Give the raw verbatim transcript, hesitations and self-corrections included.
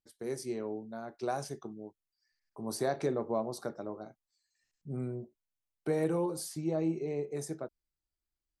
especie o una clase, como, como sea que lo podamos catalogar. Mm, pero sí hay eh, ese patrón